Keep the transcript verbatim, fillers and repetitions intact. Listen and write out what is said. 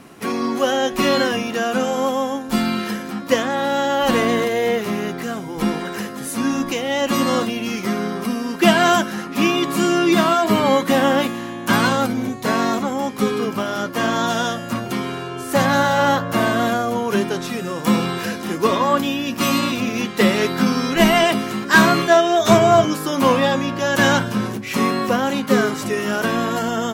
言うわけないだろう、誰かを助けるのに理由が必要かい、あんたの言葉だ。さあ俺たちの手を握ってくれ、あんたを追うその闇から引っ張り出してやる。